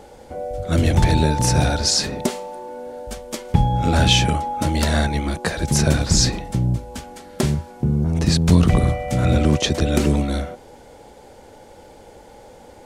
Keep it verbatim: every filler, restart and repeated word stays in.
la mia pelle alzarsi, lascio la mia anima accarezzarsi, ti sporgo alla luce della luna.